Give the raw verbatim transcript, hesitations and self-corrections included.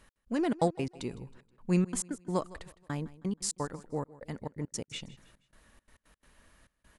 Women always do. We mustn't look to find any sort of order and organization.